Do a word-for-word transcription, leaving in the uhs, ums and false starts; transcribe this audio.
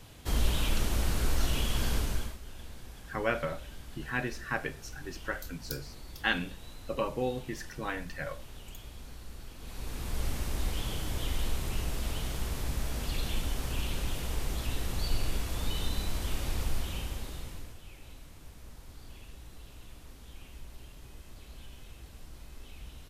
However, he had his habits and his preferences, and, above all, his clientele.